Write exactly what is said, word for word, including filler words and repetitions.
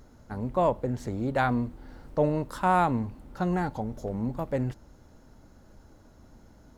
หนังก็เป็นสีดำตรงข้ามข้างหน้าของผมก็เป็น